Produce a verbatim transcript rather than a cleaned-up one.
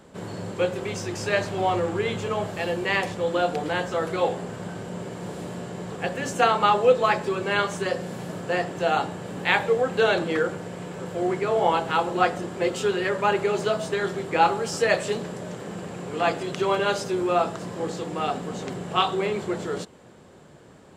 but to be successful on a regional and a national level, and that's our goal. At this time, I would like to announce that, that uh, after we're done here, before we go on, I would like to make sure that everybody goes upstairs. We've got a reception. We'd like to join us to uh, for some uh, for some hot wings, which are